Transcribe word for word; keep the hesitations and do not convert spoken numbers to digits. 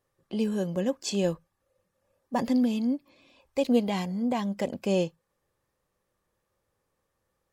Lưu Hương Blog chiều. Bạn thân mến, Tết Nguyên đán đang cận kề.